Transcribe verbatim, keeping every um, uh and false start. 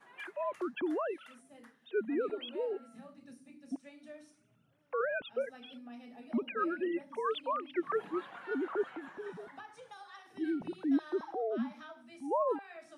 He said, are you aware that it's healthy to speak to strangers? I was like in my head, are you aware that it's healing me? But you know, I'm Filipina. I have this curse of